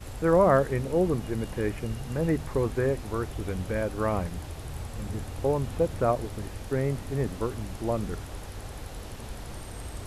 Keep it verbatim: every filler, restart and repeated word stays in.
There are, in Oldham's imitation, many prosaic verses and bad rhymes, and his poem sets out with a strange inadvertent blunder.